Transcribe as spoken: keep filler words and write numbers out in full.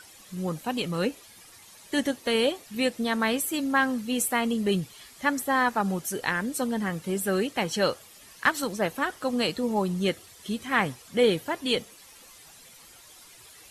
nguồn phát điện mới. Từ thực tế, việc nhà máy xi măng V S I Ninh Bình tham gia vào một dự án do Ngân hàng Thế giới tài trợ, áp dụng giải pháp công nghệ thu hồi nhiệt khí thải để phát điện